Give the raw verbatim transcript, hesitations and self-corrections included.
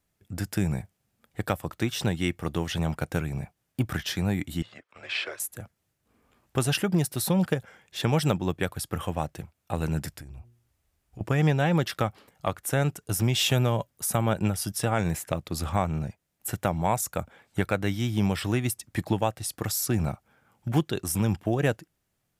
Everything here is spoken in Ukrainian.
дитини, яка фактично є й продовженням Катерини і причиною її нещастя. Позашлюбні стосунки ще можна було б якось приховати, але не дитину. У поемі «Наймичка» акцент зміщено саме на соціальний статус Ганни. Це та маска, яка дає їй можливість піклуватись про сина, бути з ним поряд